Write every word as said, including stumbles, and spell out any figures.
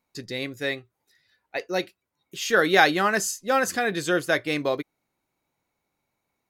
to Dame thing. I like, sure. Yeah. Giannis, Giannis kind of deserves that game ball.